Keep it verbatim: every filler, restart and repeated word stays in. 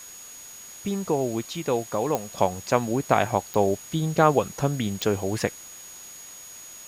邊個會知道九龍塘浸會大學道邊間雲吞麵最好食